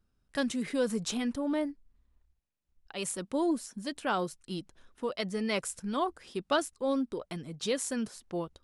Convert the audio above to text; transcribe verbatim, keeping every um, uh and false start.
Can't you hear the gentleman? I suppose that roused it, for at the next knock he passed on to an adjacent spot.